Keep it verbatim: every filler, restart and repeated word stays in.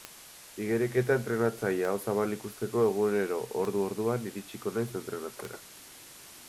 Igeriketa entrenatzailea aho zabalik uzteko egunero ordu-orduan iritsiko naiz entrenatzera.